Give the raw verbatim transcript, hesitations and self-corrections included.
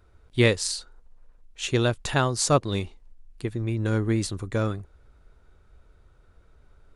Yes, she left town suddenly, giving me no reason for going.